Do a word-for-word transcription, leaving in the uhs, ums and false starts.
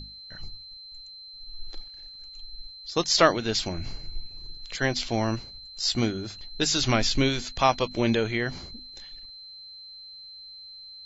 So let's start with this one. Transform, smooth. This is my smooth pop-up window here.